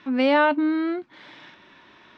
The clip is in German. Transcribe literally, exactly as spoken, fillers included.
werden.